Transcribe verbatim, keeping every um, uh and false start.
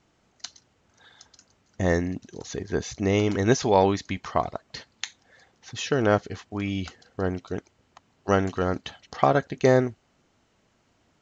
And we'll say this name, and this will always be product. So sure enough, if we run grunt, run grunt product again,